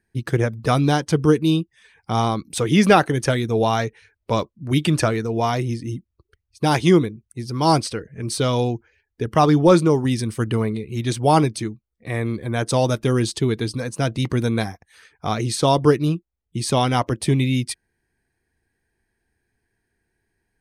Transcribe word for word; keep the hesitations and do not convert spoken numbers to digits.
He could have done that to Brittany. Um, so he's not going to tell you the why, but we can tell you the why. He's he, he's not human. He's a monster. And so there probably was no reason for doing it. He just wanted to. And and that's all that there is to it. There's no, it's not deeper than that. Uh, he saw Brittany. He saw an opportunity to